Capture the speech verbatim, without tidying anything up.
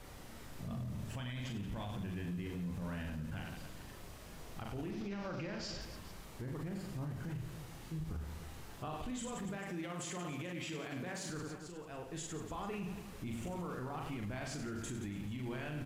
uh, financially profited in dealing with Iran in the past. I believe we have our guest. We have our guest? All right, great. Super. Uh, please welcome back to the Armstrong and Getty Show, Ambassador Faisal El-Istrabadi, the former Iraqi ambassador to the U N.